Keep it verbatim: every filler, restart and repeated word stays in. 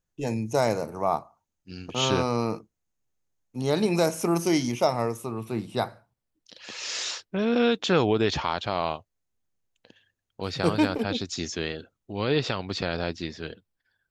现在的是吧？嗯，是，嗯，年龄在四十岁以上还是四十岁以下？呃，这我得查查啊，我想想他是几岁了，我也想不起来他几岁了。